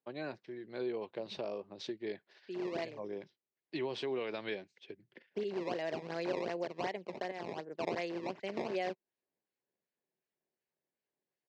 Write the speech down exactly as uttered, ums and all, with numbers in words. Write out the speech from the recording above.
Mañana estoy medio cansado, así que Sí, igual. tengo que... Y vos seguro que también. Sí. Sí, igual, la verdad, no, yo voy a guardar, empezar a, a preparar ahí la cena y ya